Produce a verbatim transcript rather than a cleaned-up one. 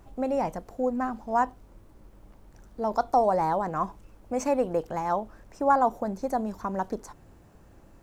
ไม่ได้อยากจะพูดมากเพราะว่าเราก็โตแล้วอะเนาะไม่ใช่เด็กๆแล้วพี่ว่าเราควรที่จะมีความรับผิดชอบ